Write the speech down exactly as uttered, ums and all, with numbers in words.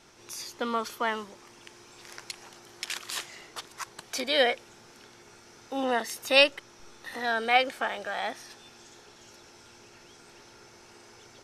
It's the most flammable. To do it, you must take a magnifying glass